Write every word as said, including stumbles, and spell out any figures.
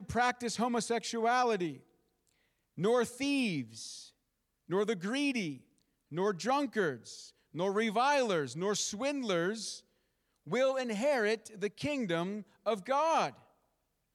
practice homosexuality, nor thieves, nor the greedy, nor drunkards, nor revilers, nor swindlers will inherit the kingdom of God.